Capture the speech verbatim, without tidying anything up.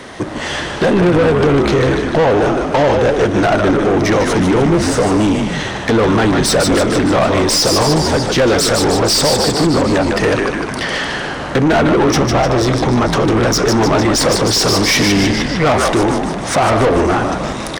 لأن الرواية يقول قال عاد ابن أبي الأوجاع في اليوم الثاني إلى مجلس أبي عبد الله عليه السلام فجلس وهو ساكت لا ينطق. ابن أبي الأوجاع بعد از این که مطالب از امام علیه السلام شنید رفت و فردا اومد.